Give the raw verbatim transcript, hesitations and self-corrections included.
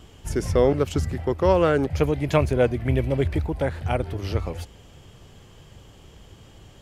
Są dla wszystkich pokoleń. Przewodniczący Rady Gminy w Nowych Piekutach Artur Rzechowski.